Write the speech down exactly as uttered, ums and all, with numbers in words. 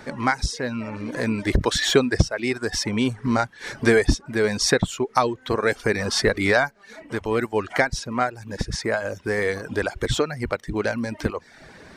más en, en disposición de salir de sí misma, de, de vencer su autorreferencialidad, de poder volcarse más a las necesidades de, de las personas y particularmente los